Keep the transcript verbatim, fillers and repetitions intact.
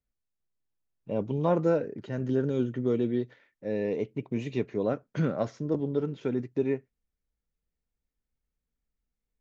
Ya, bunlar da kendilerine özgü böyle bir, eee, etnik müzik yapıyorlar. Aslında bunların söyledikleri